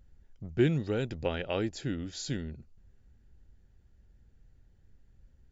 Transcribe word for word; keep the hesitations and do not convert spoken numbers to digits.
Been read by I two soon.